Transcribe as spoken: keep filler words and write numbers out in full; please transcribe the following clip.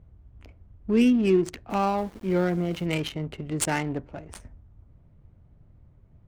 We used all your imagination to design the place.